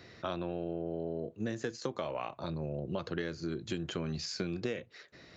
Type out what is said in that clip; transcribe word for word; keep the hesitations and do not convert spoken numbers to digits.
あの面接とかはあの、まあ、とりあえず順調に進んで、